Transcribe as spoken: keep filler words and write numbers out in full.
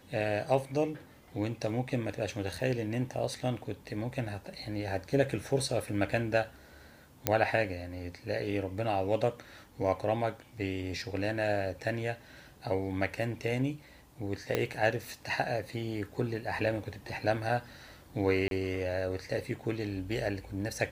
افضل، وانت ممكن ما تبقاش متخيل ان انت اصلا كنت ممكن هت يعني هتجيلك الفرصة في المكان ده ولا حاجة، يعني تلاقي ربنا عوضك واكرمك بشغلانة تانية او مكان تاني، وتلاقيك عارف تحقق فيه كل الاحلام اللي كنت بتحلمها، و- وتلاقي فيه كل البيئة اللي كنت نفسك